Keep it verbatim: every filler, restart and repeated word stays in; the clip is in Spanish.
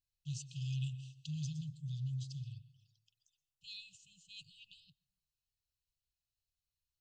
Es que era, todas esas locuras me gustaría. Sí, sí, sí, bueno.